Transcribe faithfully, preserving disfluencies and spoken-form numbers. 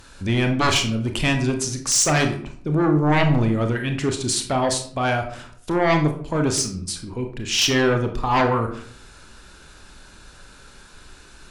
The ambition of the candidates is excited. The more warmly are their interests espoused by a throng of partisans who hope to share the power